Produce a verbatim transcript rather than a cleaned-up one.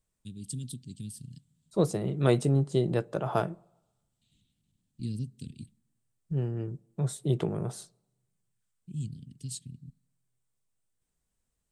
やっぱいちまんちょっとできますよね。そうですね。まあ、いちにちだったら、はい。いや、だったらいい、うん、いいと思います。いいな、確かに。